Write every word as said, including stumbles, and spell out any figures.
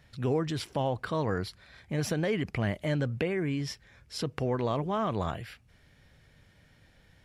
gorgeous fall colors, and it's a native plant, and the berries support a lot of wildlife.